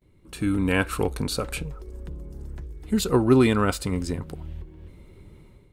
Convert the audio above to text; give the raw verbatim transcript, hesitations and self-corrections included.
to natural conception. Here's a really interesting example.